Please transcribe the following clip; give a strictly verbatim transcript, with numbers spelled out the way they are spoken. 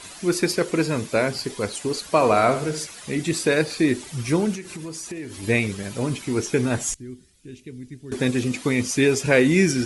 que você se apresentasse com as suas palavras e dissesse de onde que você vem, né? De onde que você nasceu. Eu acho que é muito importante a gente conhecer as raízes